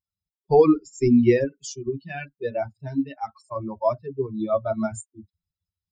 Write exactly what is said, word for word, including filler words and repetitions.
پل سینگر شروع کرد به رفتن به اقصی نقاط دنیا و مسدود